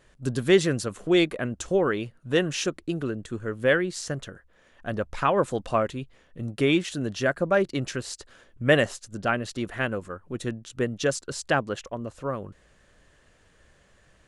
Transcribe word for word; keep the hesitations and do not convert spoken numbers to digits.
The divisions of Whig and Tory then shook England to her very centre, and a powerful party, engaged in the Jacobite interest, menaced the dynasty of Hanover, which had been just established on the throne.